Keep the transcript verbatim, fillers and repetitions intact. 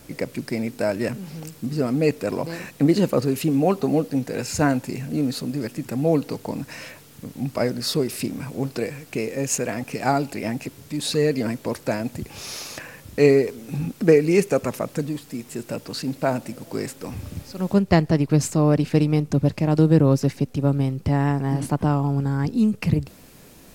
più che in Italia, mm-hmm. bisogna ammetterlo. Beh. Invece ha fatto dei film molto molto interessanti, io mi sono divertita molto con un paio dei suoi film, oltre che essere anche altri, anche più seri ma importanti. E, beh, lì è stata fatta giustizia, è stato simpatico questo. Sono contenta di questo riferimento perché era doveroso effettivamente, eh? È stata una incredibile